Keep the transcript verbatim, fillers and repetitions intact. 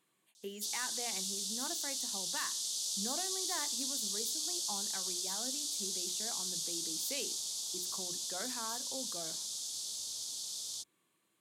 He's out there and he's not afraid to hold back. Not only that, he was recently on a reality T V show on the B B C. It's called Go Hard or Go Home.